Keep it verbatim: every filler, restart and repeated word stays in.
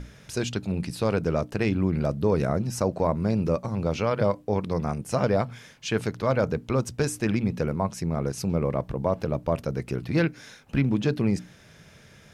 pedepsește cu închisoare de la trei luni la doi ani sau cu amendă angajarea, ordonanțarea și efectuarea de plăți peste limitele maxime ale sumelor aprobate la partea de cheltuieli prin bugetul